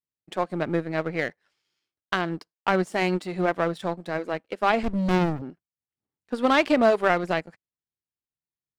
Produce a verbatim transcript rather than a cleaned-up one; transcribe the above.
talking about moving over here. And I was saying to whoever I was talking to, I was like, if I had known, because when I came over, I was like, okay,